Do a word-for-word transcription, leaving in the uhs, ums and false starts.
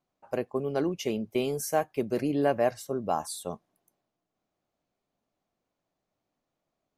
apre con una luce intensa che brilla verso il basso.